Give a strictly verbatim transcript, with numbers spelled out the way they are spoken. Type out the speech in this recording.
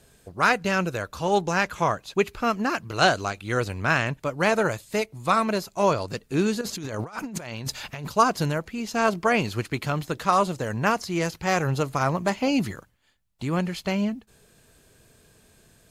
right down to their cold black hearts, which pump not blood like yours and mine, but rather a thick, vomitous oil that oozes through their rotten veins and clots in their pea-sized brains, which becomes the cause of their Nazi-esque patterns of violent behavior. Do you understand?